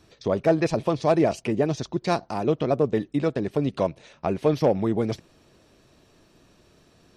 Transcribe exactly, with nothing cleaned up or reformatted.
Su alcalde es Alfonso Arias, que ya nos escucha al otro lado del hilo telefónico. Alfonso, muy buenos días.